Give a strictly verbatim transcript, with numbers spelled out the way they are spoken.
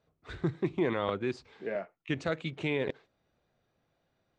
you know, this yeah. Kentucky can't